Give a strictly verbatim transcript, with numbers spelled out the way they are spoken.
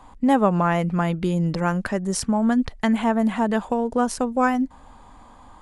Never mind my being drunk at this moment and having had a whole glass of wine.